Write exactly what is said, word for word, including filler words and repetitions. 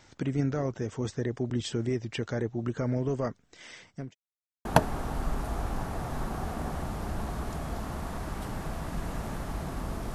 privind alte foste republici sovietice ca Republica Moldova.